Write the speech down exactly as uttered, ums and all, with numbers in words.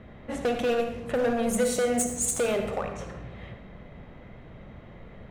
Thinking from a musician's standpoint.